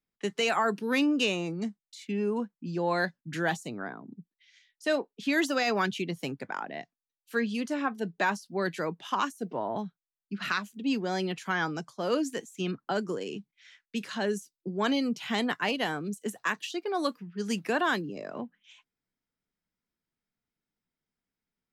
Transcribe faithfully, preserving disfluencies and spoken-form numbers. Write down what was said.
that they are bringing to your dressing room. So here's the way I want you to think about it. For you to have the best wardrobe possible, you have to be willing to try on the clothes that seem ugly, because one in ten items is actually going to look really good on you.